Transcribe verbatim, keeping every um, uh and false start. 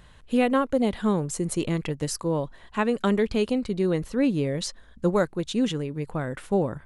He had not been at home since he entered the school, having undertaken to do in three years the work which usually required four.